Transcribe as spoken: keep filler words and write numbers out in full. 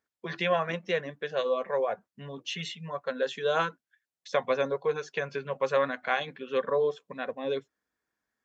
Últimamente han empezado a robar muchísimo acá en la ciudad. Están pasando cosas que antes no pasaban acá, incluso robos con armas de fuego.